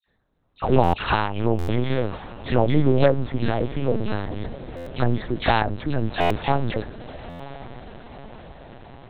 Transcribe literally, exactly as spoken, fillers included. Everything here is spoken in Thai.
เขาหลอกทางลงเนี่ยเราไม่รู้ว่าสิ่งไหนที่ลงมามันคือการที่มันใช้ช่างเถอะ